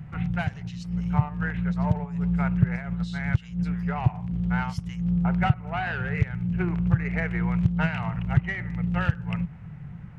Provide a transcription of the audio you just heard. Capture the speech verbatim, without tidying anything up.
statutes the Congress and all over the country have the man do jobs. Now, I've got Larry and two pretty heavy ones now, and I gave him a third one.